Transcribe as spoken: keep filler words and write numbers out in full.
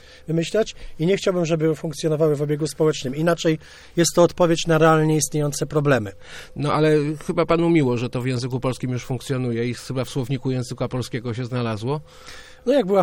wymyślać i nie chciałbym, żeby funkcjonowały w obiegu społecznym. Inaczej jest to odpowiedź na realnie istniejące problemy. No ale chyba panu miło, że to w języku polskim już funkcjonuje i chyba w słowniku języka polskiego się znalazło. No jak była